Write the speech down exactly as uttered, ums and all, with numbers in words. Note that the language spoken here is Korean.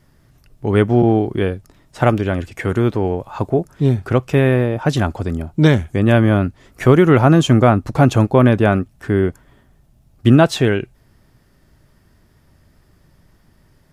뭐 외부의 사람들이랑 이렇게 교류도 하고 예. 그렇게 하진 않거든요. 네. 왜냐하면 교류를 하는 순간 북한 정권에 대한 그 민낯을